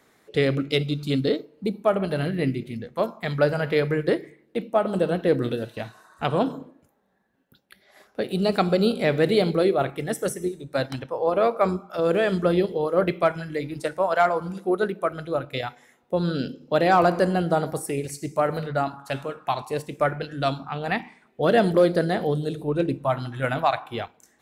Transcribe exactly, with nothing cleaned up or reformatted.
Table entity ഉണ്ട്, department ആണ് ഒരു എൻറ്റിറ്റി ഉണ്ട്. അപ്പം എംപ്ലോയീസ് ആണ് ടേബിൾ ഉണ്ട്, ഡിപ്പാർട്ട്മെൻ്റ് ആണ് ടേബിൾ ഉണ്ട് വരയ്ക്കാം. അപ്പം ഇപ്പോൾ ഇന്ന company every employee work in A specific department. ഇപ്പോൾ ഓരോ കം ഓരോ എംപ്ലോയിയും ഓരോ ഡിപ്പാർട്ട്മെൻറ്റിലേക്കും ചിലപ്പോൾ ഒരാൾ ഒന്നിൽ കൂടുതൽ ഡിപ്പാർട്ട്മെൻറ്റ് വർക്ക് ചെയ്യാം. അപ്പം ഒരാളെ തന്നെ എന്താണ് ഇപ്പോൾ സെയിൽസ് ഡിപ്പാർട്ട്മെൻറ്റ് ഇടാം, ചിലപ്പോൾ പർച്ചേസ് ഡിപ്പാർട്ട്മെൻറ്റ് ഇടാം. അങ്ങനെ ഒരു എംപ്ലോയി തന്നെ ഒന്നിൽ കൂടുതൽ ഡിപ്പാർട്ട്മെൻറ്റിൽ വേണം വർക്ക് ചെയ്യാം.